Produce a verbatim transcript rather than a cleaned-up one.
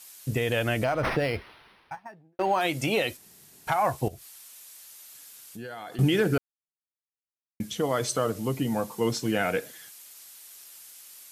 data, and I gotta say, I had no idea. Powerful. Yeah, neither did I until I started looking more closely at it.